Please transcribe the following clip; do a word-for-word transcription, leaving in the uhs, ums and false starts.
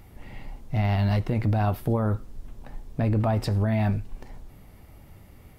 and I think about four megabytes of RAM.